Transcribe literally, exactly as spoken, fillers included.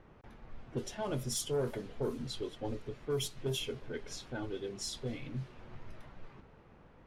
The town of historic importance was one of the first bishoprics founded in Spain.